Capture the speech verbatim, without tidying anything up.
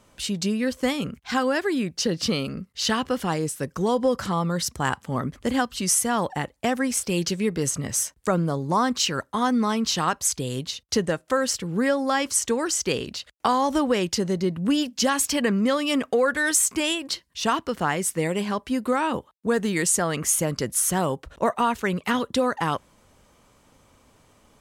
you do your thing, however you cha-ching. Shopify is the global commerce platform that helps you sell at every stage of your business. From the launch your online shop stage to the first real-life store stage, all the way to the did we just hit a million orders stage. Shopify's there to help you grow. Whether you're selling scented soap or offering outdoor out